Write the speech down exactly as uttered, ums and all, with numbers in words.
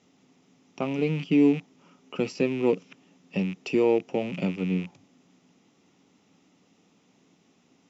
Tanglin Hill, Crescent Road and Tiong Poh Avenue